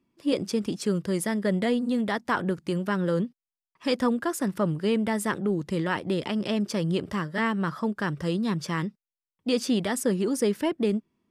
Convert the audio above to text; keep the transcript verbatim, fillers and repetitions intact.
hiện trên thị trường thời gian gần đây nhưng đã tạo được tiếng vang lớn. Hệ thống các sản phẩm game đa dạng đủ thể loại để anh em trải nghiệm thả ga mà không cảm thấy nhàm chán. Địa chỉ đã sở hữu giấy phép đến